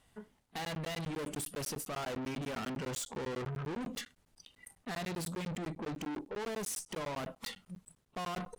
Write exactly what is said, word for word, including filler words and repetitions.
and then you have to specify media underscore root, and it is going to equal to os dot path